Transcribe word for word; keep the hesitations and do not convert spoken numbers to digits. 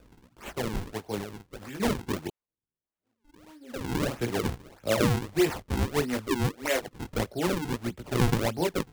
Здесь движение было не такое, такое работа.